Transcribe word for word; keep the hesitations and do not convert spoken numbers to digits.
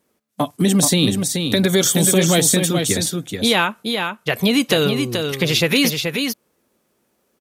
Oh, mesmo, assim, oh, mesmo assim, tem de haver soluções mais decentes do que essa. Yeah, yeah. Já tinha dito. Já tinha dito. As queixas disso.